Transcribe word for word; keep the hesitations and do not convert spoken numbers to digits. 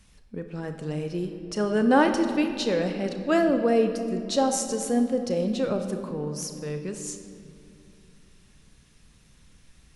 replied the lady, till the knight adventurer had well weighed the justice and the danger of the cause, Fergus.